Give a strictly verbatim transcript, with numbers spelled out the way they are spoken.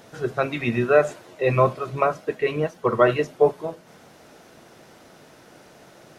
Están divididas en otras más pequeñas por valles poco